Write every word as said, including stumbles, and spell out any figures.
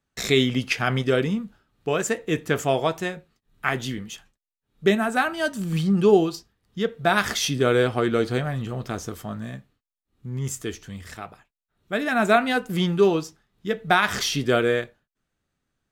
خیلی کمی داریم باعث اتفاقات عجیبی میشن. به نظر میاد ویندوز یه بخشی داره، هایلایت های من اینجا متاسفانه نیستش تو این خبر، ولی به نظر میاد ویندوز یه بخشی داره